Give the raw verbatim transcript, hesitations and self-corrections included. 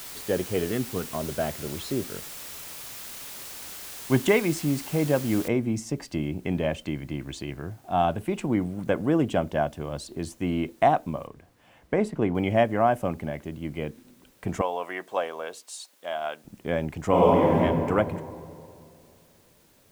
dedicated input on the back of the receiver. With J V C's K W A V sixty in-dash D V D receiver, uh, the feature we, that really jumped out to us is the app mode. Basically, when you have your iPhone connected, you get control over your playlists uh, and control over your direct control.